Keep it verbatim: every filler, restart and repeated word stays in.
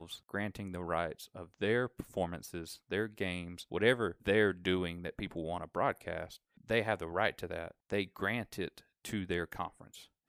granting the rights of their performances, their games, whatever they're doing that people want to broadcast. They have the right to that. They grant it to their conference.